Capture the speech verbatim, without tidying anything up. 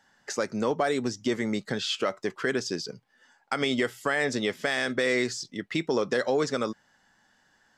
It's like nobody was giving me constructive criticism. I mean, your friends and your fan base, your people, are they're always going to